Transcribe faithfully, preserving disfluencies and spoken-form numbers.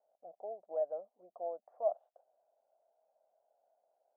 In cold weather, we call it frost.